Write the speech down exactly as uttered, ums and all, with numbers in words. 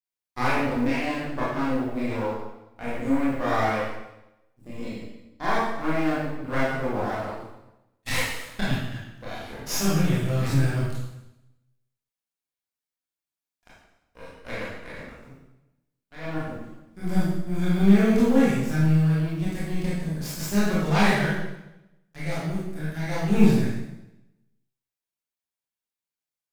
I am the man behind the wheel. I am joined by the off-brand Breath of the Wild. So many of those now. The, the, the man with the wings. I mean, like, you get the, you get the suspended glider. I got, I got wings in it.